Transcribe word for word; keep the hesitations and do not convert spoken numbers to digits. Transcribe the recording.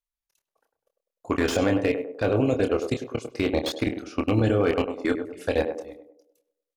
Curiosamente, cada uno de los discos tiene escrito su número en un idioma diferente.